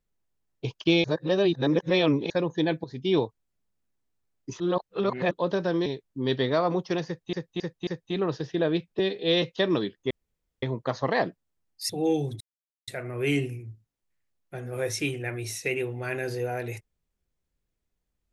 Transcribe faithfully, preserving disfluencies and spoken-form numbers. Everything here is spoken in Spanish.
Es que deberían dejar un final positivo. Y si lo- lo- Ujú. otra también me pegaba mucho en ese esti- ese esti- ese estilo, no sé si la viste, es Chernobyl, que es un caso real. Uh, Chernobyl, cuando vos decís la miseria humana llevada al